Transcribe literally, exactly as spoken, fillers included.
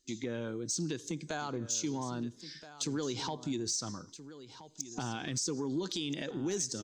you go, and something to think about and chew on to really help you this summer. Uh, and so we're looking at wisdom